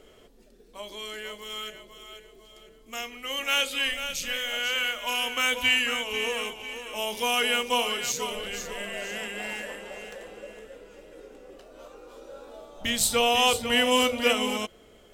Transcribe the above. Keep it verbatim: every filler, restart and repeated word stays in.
آقای من ممنون از این که آمدی و آقای ما شدی. بی ساعت میموندم